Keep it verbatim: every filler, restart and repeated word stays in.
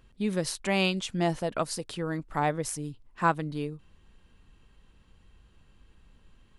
You've a strange method of securing privacy, haven't you?